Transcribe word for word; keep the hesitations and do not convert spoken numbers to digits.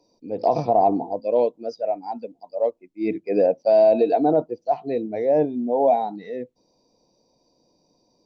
متاخر على المحاضرات، مثلا عندي محاضرات كتير كده، فللامانه بتفتح لي المجال ان هو يعني ايه